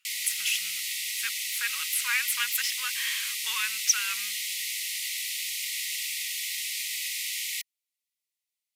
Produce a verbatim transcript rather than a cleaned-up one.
zwischen siebzehn und zweiundzwanzig Uhr und ähm,